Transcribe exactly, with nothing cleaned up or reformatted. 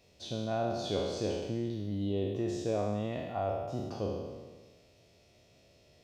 national sur circuit lui est décerné à titre